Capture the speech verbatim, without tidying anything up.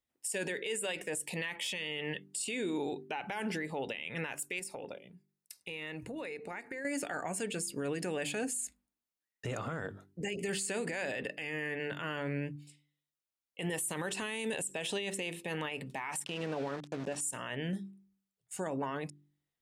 So there is like this connection to that boundary holding and that space holding. And boy, blackberries are also just really delicious. They are. They, they're so good. And um, in the summertime, especially if they've been like basking in the warmth of the sun for a long time,